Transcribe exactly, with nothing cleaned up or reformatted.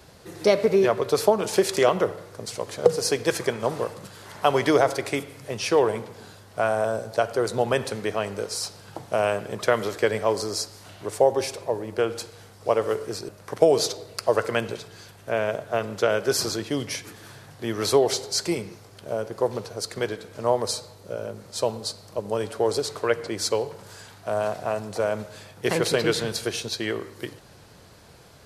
Deputy. Yeah, but there's four hundred fifty under construction. That's a significant number. And we do have to keep ensuring uh, that there's momentum behind this uh, in terms of getting houses refurbished or rebuilt, whatever is proposed or recommended. Uh, and uh, this is a hugely resourced scheme. Uh, the government has committed enormous um, sums of money towards this, correctly so. Uh, and um, if Thank you're saying you, there's an insufficiency, you're be